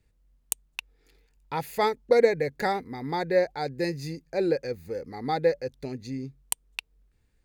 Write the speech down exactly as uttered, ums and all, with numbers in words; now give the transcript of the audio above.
Afã kpe ɖe ɖeka mama ɖe ade dzi ele eve mama ɖe etɔ̃ dzi.